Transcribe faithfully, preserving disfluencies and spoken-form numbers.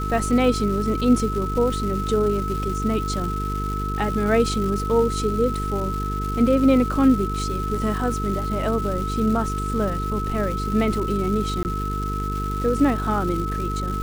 Fascination was an integral portion of Julia Vickers' nature. Admiration was all she lived for, and even in a convict ship with her husband at her elbow she must flirt or perish of mental inanition. There was no harm in the creature.